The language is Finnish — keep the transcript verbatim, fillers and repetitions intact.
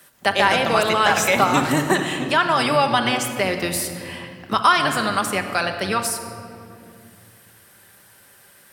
Tätä ei voi laistaa. Janojuoma nesteytys. Mä aina sanon asiakkaille, että jos